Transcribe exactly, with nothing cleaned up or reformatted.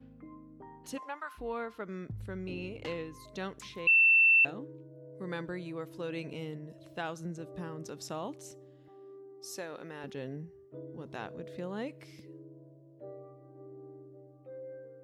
Tip number four from, from me is don't shake. Remember, you are floating in thousands of pounds of salt. So imagine what that would feel like.